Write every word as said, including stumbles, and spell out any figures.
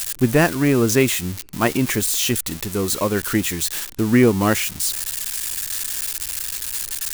With that realization, my interest shifted to those other creatures, the real Martians.